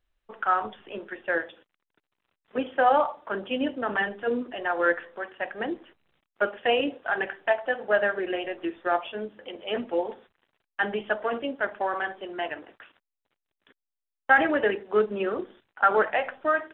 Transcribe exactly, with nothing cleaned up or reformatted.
comps in preserves. We saw continued momentum in our export segment, but faced unexpected weather-related disruptions in impulse and disappointing performance in Megamix. Starting with the good news, our export